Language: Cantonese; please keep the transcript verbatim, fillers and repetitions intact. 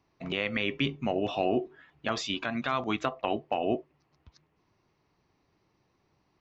平嘢未必冇好，有時更加會執到寶